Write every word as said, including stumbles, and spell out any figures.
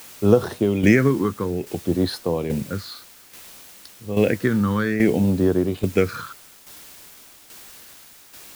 lig jou lewe ook al op hierdie stadium is, wil ek jou nooi om deur hierdie gedig